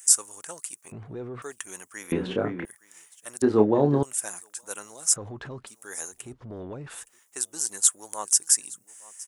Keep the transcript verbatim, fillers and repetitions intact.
of hotel keeping we have referred to in a previous chapter, and it is a well-known fact that unless a hotel keeper has a capable wife, his business will not succeed.